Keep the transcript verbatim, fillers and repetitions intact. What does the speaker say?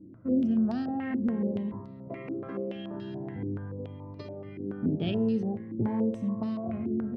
my head. Days are passing by.